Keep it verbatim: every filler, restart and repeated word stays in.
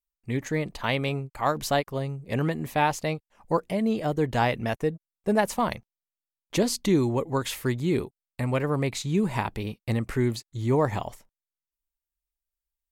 nutrient timing, carb cycling, intermittent fasting, or any other diet method, then that's fine. Just do what works for you and whatever makes you happy and improves your health.